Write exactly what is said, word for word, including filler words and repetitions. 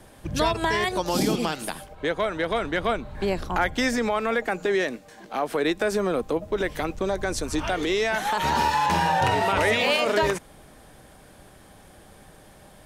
Escucharte no como Dios manda. Viejón, viejón, viejón. Viejón. Aquí Simón no le canté bien. Afuerita si me lo topo le canto una cancioncita mía.